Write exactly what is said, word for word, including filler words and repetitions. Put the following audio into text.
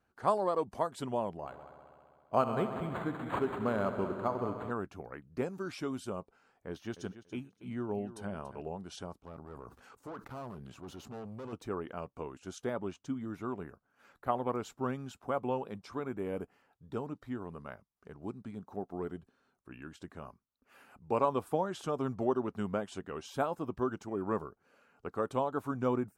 Colorado Parks and Wildlife. On an eighteen sixty-six map of the Colorado Territory, Denver shows up as just an eight-year-old town along the South Platte River. Fort Collins was a small military outpost established two years earlier. Colorado Springs, Pueblo, and Trinidad don't appear on the map and wouldn't be incorporated for years to come. But on the far southern border with New Mexico, south of the Purgatory River, the cartographer noted